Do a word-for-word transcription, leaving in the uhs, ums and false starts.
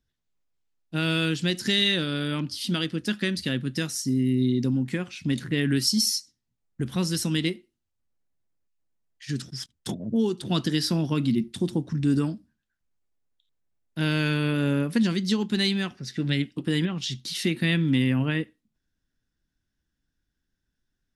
Euh, je mettrais euh, un petit film Harry Potter quand même, parce qu'Harry Potter, c'est dans mon cœur. Je mettrais le six, Le Prince de Sang-Mêlé. Je trouve trop, trop intéressant. Rogue, il est trop, trop cool dedans. Euh, en fait, j'ai envie de dire Oppenheimer, parce que Oppenheimer, j'ai kiffé quand même, mais en vrai,